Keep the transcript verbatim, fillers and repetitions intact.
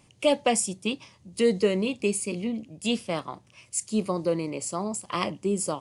capacité de donner des cellules différentes, ce qui vont donner naissance à des organes.